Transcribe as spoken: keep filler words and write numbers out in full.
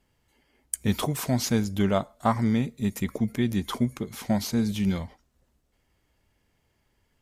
Les troupes françaises de la armée étaient coupées des troupes françaises du Nord.